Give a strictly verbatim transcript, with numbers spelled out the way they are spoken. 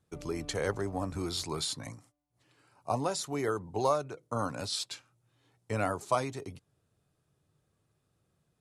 To everyone who is listening, unless we are blood earnest in our fight against